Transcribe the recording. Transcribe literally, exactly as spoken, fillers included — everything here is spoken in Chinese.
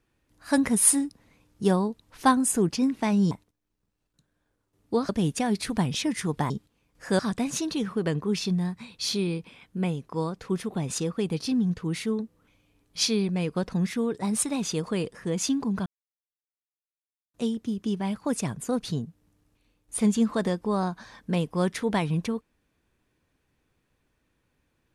亨克斯由方素珍翻译，我河北教育出版社出版。和好担心这个绘本故事呢，是美国图书馆协会的知名图书，是美国童书蓝丝带协会核心公告 A B B Y 获奖作品，曾经获得过美国出版人周